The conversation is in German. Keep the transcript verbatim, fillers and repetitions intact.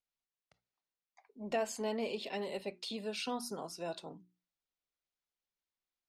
Das nenne ich eine effektive Chancenauswertung.